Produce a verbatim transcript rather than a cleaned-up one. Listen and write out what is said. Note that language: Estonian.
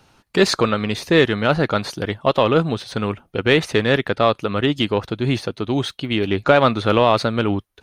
Keskkonnaministeeriumi asekantsleri Ado Lõhmuse sõnul peab Eesti Energia taotlema Riigikohtu tühistatud uus Kiviõli kaevanduse loa asemel uut.